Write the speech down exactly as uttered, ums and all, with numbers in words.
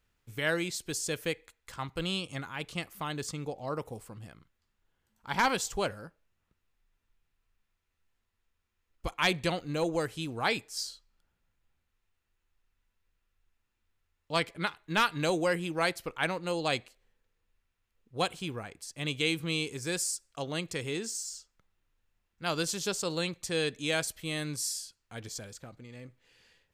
very specific company, and I can't find a single article from him. I have his Twitter, but I don't know where he writes. Like, not not know where he writes, but I don't know, like, what he writes. And he gave me, is this a link to his? No, this is just a link to E S P N's, I just said his company name.